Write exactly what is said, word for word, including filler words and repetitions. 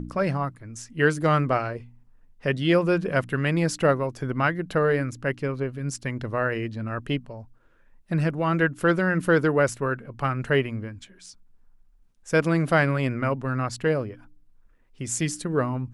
Clay Hawkins, years gone by, had yielded after many a struggle to the migratory and speculative instinct of our age and our people, and had wandered further and further westward upon trading ventures. Settling finally in Melbourne, Australia, he ceased to roam